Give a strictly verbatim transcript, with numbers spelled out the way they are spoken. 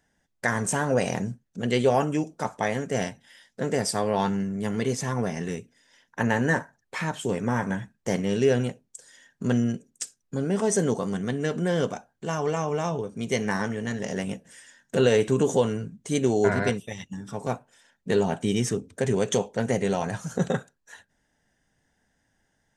การสร้างแหวนมันจะย้อนยุคกลับไปตั้งแต่ตั้งแต่ซาวรอนยังไม่ได้สร้างแหวนเลยอันนั้นน่ะภาพสวยมากนะแต่ในเรื่องเนี่ยมันมันไม่ค่อยสนุกอะเหมือนมันเนิบเนิบอะเล่าเล่าเล่าแบบมีแต่น้ำอยู่นั่นแหละอะไรเงี้ยก็เลยทุกๆคนที่ดูอ่ที่เป็นแฟานนะเขาก็เดอะลอร์ดดีที่สุดก็ถือว่าจบตั้งแต่เดอะลอร์ดแล้ว